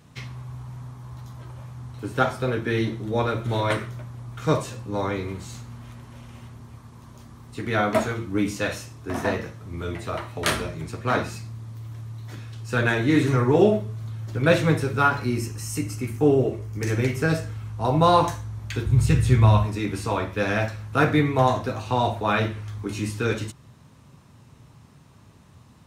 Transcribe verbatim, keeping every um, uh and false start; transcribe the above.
because that's going to be one of my cut lines to be able to recess the Z motor holder into place. So now, using a rule, the measurement of that is sixty-four millimeters. I'll mark the in-situ markings either side there. They've been marked at halfway, which is thirty-two.